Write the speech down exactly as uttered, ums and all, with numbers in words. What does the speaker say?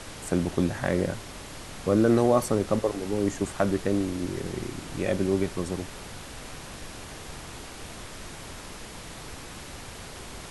سلب كل حاجة، ولا ان هو اصلا يكبر الموضوع ويشوف حد تاني ي- يقابل وجهة نظره.